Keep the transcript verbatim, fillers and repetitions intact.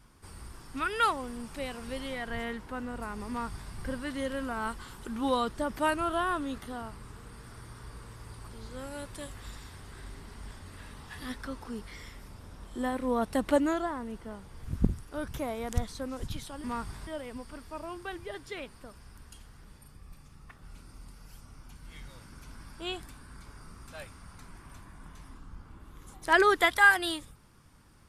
Ma non per vedere il panorama, ma per vedere la ruota panoramica. Scusate. Ecco qui la ruota panoramica. Ok, adesso noi ci salveremo per fare un bel viaggetto. E? Dai. Saluta Tony!